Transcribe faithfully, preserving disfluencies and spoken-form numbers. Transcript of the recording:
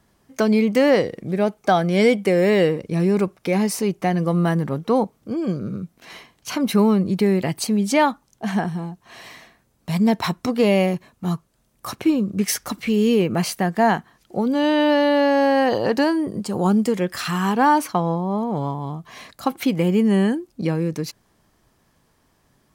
했던 일들, 미뤘던 일들 여유롭게 할 수 있다는 것만으로도 음, 참 좋은 일요일 아침이죠? 맨날 바쁘게 막 커피, 믹스커피 마시다가 오늘은 이제 원두를 갈아서 커피 내리는 여유도